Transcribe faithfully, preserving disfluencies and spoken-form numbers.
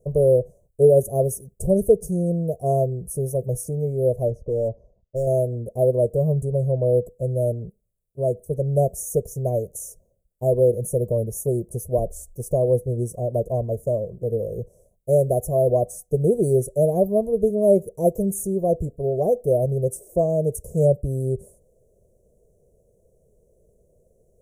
remember it was, I was twenty fifteen, um, so it was like my senior year of high school, and I would like go home, do my homework, and then like for the next six nights, I would, instead of going to sleep, just watch the Star Wars movies on, like on my phone, literally. And that's how I watched the movies. And I remember being like, I can see why people like it. I mean, it's fun, it's campy.